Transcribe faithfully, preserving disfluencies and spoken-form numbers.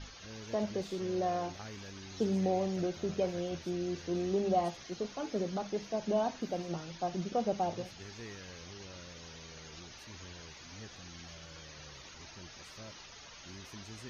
sempre sul, sul mondo, sui pianeti, sull'universo, soltanto che Battlestar Galactica mi manca. Di cosa parla? في الجزء